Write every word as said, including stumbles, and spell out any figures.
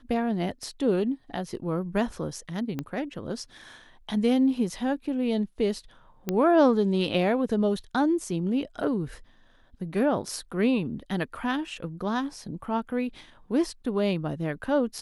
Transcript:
The baronet stood, as it were, breathless and incredulous, and then his Herculean fist whirled in the air with a most unseemly oath. The girls screamed, and a crash of glass and crockery, whisked away by their coats,